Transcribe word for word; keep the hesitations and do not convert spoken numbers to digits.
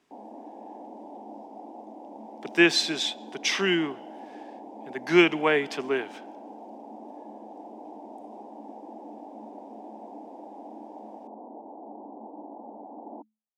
But this is the true and the good way to live.